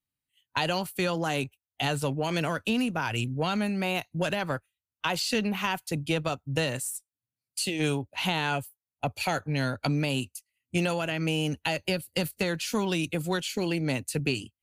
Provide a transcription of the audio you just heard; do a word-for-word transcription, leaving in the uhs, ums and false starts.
I don't feel like as a woman or anybody, woman, man, whatever, I shouldn't have to give up this to have a partner, a mate. You know what I mean? I, if, if they're truly, if we're truly meant to be.